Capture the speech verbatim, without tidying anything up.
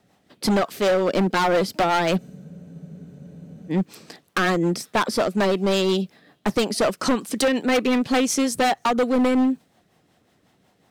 to not feel embarrassed by, and that sort of made me, I think, sort of confident maybe in places that other women